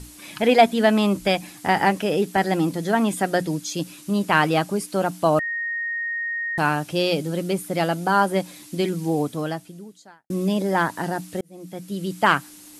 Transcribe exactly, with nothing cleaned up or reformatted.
Relativamente eh, anche il Parlamento, Giovanni Sabatucci, in Italia questo rapporto che dovrebbe essere alla base del voto, la fiducia nella rappresentatività